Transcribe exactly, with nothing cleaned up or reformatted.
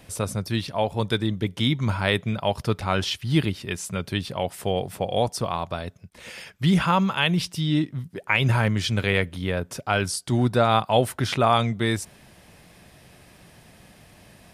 Dass das natürlich auch unter den Begebenheiten auch total schwierig ist, natürlich auch vor, vor Ort zu arbeiten. Wie haben eigentlich die Einheimischen reagiert, als du da aufgeschlagen bist?